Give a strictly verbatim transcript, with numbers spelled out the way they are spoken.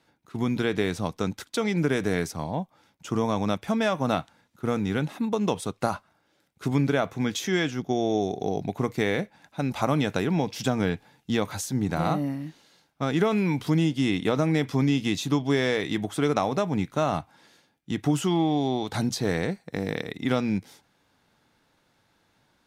그분들에 대해서 어떤 특정인들에 대해서 조롱하거나 폄훼하거나 그런 일은 한 번도 없었다. 그분들의 아픔을 치유해주고 어, 뭐 그렇게 한 발언이었다. 이런 뭐 주장을 이어갔습니다. 네. 어, 이런 분위기, 여당 내 분위기, 지도부의 이 목소리가 나오다 보니까 이 보수 단체의 이런